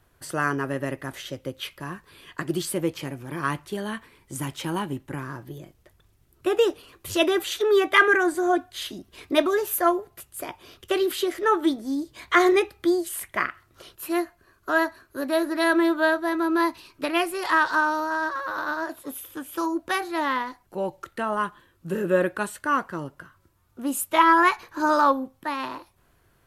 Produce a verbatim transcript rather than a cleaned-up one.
Slána veverka Všetečka a když se večer vrátila, začala vyprávět. Tedy především je tam rozhodčí, neboli soudce, který všechno vidí a hned píská. Co? Ale kde, kde my máme drezy a, a, a soupeře? Koktala veverka Skákalka. Vy jste ale hloupé.